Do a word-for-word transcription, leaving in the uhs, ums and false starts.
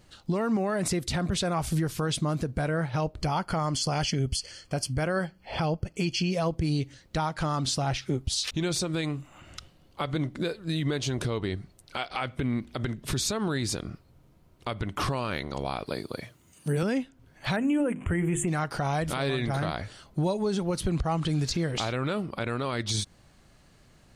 Learn more and save ten percent off of your first month at betterhelp.com slash oops. That's betterhelp, H E L P dot com slash oops. You know something? I've been, you mentioned Kobe. I, I've been, I've been, for some reason, I've been crying a lot lately. Really? Hadn't you like previously not cried for I a long didn't time? cry. What was, what's been prompting the tears? I don't know. I don't know. I just,